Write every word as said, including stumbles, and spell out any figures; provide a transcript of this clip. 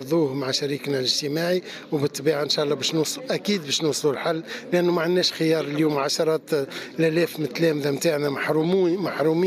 ذوه مع شريكنا الاجتماعي، وبالطبيعه ان شاء الله باش نوصل اكيد باش نوصلوا الحل، لانه ما عندناش خيار. اليوم عشرات الالاف من التلامذه نتاعنا محرومين محرومين